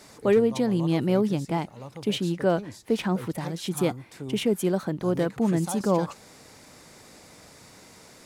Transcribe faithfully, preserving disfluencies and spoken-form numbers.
我认为这里面没有掩盖，这是一个非常复杂的事件，这涉及了很多的部门机构。